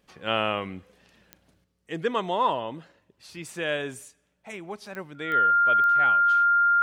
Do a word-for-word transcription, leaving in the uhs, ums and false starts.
Um, and then my mom, she says, hey, what's that over there by the couch?